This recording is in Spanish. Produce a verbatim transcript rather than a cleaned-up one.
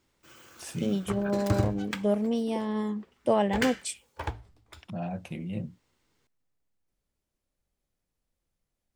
y Sí. yo dormía toda la noche. Ah, qué bien.